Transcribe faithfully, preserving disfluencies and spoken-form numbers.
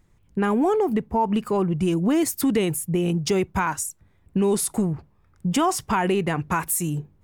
na one of the public holiday wey students dey enjoy pass. No school, just parade and party.